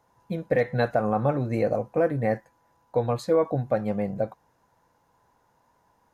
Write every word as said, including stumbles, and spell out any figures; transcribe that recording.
Impregna tant la melodia del clarinet com el seu acompanyament de corda.